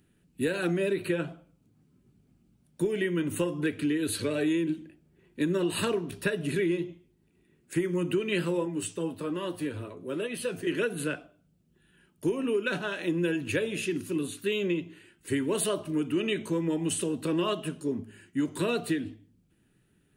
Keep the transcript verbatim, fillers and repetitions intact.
يا أمريكا قولي من فضلك لإسرائيل إن الحرب تجري في مدنها ومستوطناتها وليس في غزة. قولوا لها إن الجيش الفلسطيني في وسط مدنكم ومستوطناتكم يقاتل.